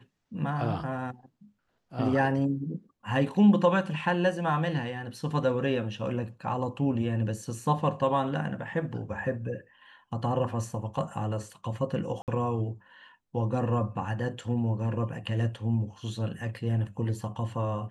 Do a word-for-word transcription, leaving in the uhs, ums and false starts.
اه مع اه يعني هيكون بطبيعة الحال لازم أعملها يعني بصفة دورية، مش هقول لك على طول يعني. بس السفر طبعا لا، أنا بحبه وبحب أتعرف على الصفقات، على الثقافات الأخرى و... وأجرب عاداتهم وأجرب أكلاتهم، وخصوصا الأكل يعني في كل ثقافة